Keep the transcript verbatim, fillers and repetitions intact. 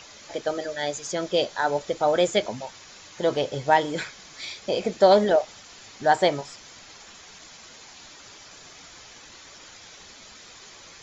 que tomen una decisión que a vos te favorece, como creo que es válido, eh, que todos lo, lo hacemos.